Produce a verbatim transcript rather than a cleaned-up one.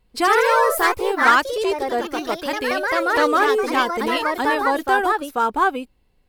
જાણ્યાઓ સાથે વાતચીત કરતી વખતે તમારી જાતને અને વર્તણૂક સ્વાભાવિક